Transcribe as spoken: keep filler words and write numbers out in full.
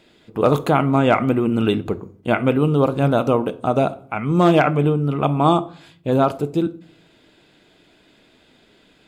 അതൊക്കെ അമ്മ യഅമലൂൻ എന്നുള്ളതിൽ പെട്ടു. യഅമലൂൻ എന്ന് പറഞ്ഞാൽ അതവിടെ അത് അമ്മ യഅമലൂൻ എന്നുള്ള മാ യഥാർത്ഥത്തിൽ